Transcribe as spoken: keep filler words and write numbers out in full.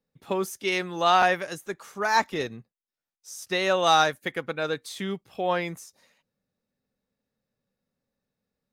post-game live as the Kraken stay alive, pick up another two points.